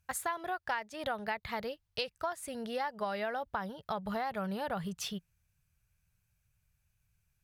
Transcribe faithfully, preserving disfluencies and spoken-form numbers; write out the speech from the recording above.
ଆସାମର କାଜିରଙ୍ଗାଠାରେ ଏକଶିଙ୍ଗିଆ ଗୟଳ ପାଇଁ ଅଭୟାରଣ୍ୟ ରହିଛି।